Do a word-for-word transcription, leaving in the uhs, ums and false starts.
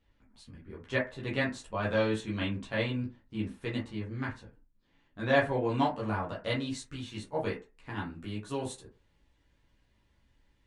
This may be objected against by those who maintain the infinity of matter, and therefore will not allow that any species of it can be exhausted.